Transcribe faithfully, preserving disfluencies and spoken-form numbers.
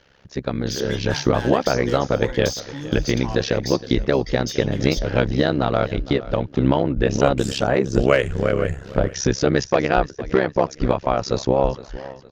C'est comme Joshua Roy, par exemple, avec euh, le Phoenix de Sherbrooke, qui était au camp du Canadien, reviennent dans leur équipe. Donc, tout le monde descend d'une chaise. Oui, oui, oui. Fait que c'est ça, mais c'est pas grave. Peu importe ce qu'il va faire ce soir,